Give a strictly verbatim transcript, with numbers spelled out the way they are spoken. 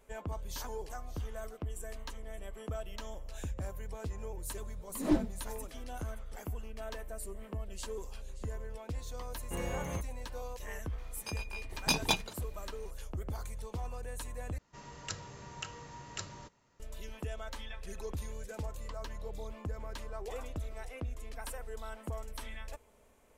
and Papi show. Young killer representing and everybody know. Everybody know, say we bossing on his own. Stick in a hand, rifle in a letter, so we run the show. Yeah, we run the show, see say everything is dope. Yeah, see them click, I just keep this overload. We pack it overload and see them. Kill them a killer, we go kill them a killer, we go burn them a killer. Anything or anything, cause every man born.